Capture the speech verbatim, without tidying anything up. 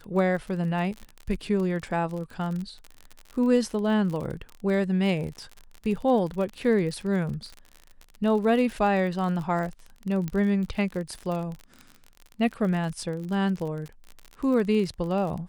Where for the night peculiar traveller comes? Who is the landlord? Where the maids? Behold, what curious rooms! No ruddy fires on the hearth, no brimming tankards flow. Necromancer, landlord, who are these below?